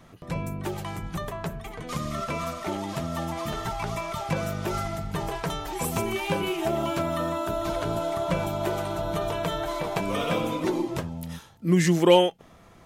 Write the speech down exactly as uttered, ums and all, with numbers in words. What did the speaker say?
Nous ouvrons